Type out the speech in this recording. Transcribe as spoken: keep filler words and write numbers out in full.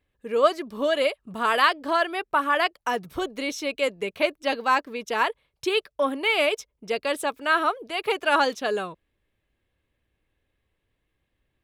रोज भोरे भाड़ाक घरमे पहाड़क अद्भुत दृश्यकेँ देखैत जगबाक विचार ठीक ओहने अछि जकर सपना हम देखैत रहल छलहुँ।